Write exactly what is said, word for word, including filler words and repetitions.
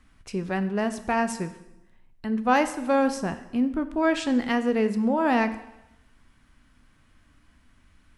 active and less passive, and vice versa, in proportion as it is more active